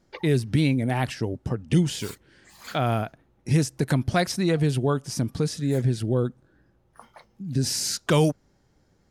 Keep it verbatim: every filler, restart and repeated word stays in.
is being an actual producer. Uh, his the complexity of his work, the simplicity of his work, the scope